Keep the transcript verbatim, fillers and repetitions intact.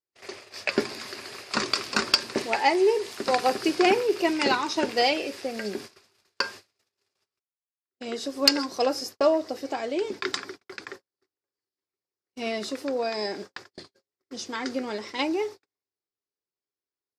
واقلب واغطيه تاني يكمل عشر دقايق التانيين. شوفوا هنا هو خلاص استوى وطفيت عليه. شوفوا مش معجن ولا حاجه.